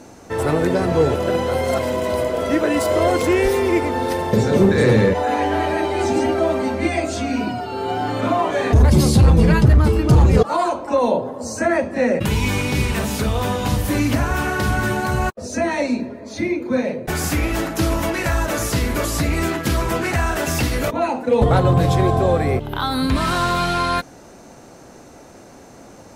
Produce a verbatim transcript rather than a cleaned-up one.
Stanno arrivando. Viva gli sposi! Salute! dieci, nove, questo sarà un grande matrimonio. otto, sette, sei, cinque, quattro, vanno dei genitori.